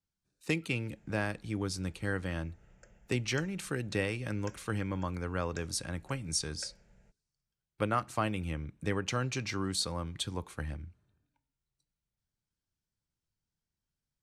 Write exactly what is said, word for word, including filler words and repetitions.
Thinking that he was in the caravan, they journeyed for a day and looked for him among their relatives and acquaintances. But not finding him, they returned to Jerusalem to look for him.